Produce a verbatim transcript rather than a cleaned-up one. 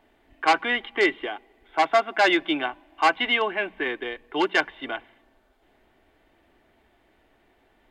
各駅停車笹塚行きがはち両編成で到着します。